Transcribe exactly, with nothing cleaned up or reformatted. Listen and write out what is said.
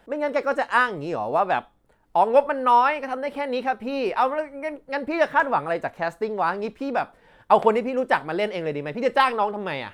ไม่งั้นแกก็จะอ้างอย่างนี้หรอว่าแบบอ๋องบมันน้อยก็ทำได้แค่นี้ครับพี่เอางั้นงั้นพี่จะคาดหวังอะไรจากแคสติ้งวะงี้พี่แบบเอาคนที่พี่รู้จักมาเล่นเองเลยดีไหมพี่จะจ้างน้องทำไมอ่ะ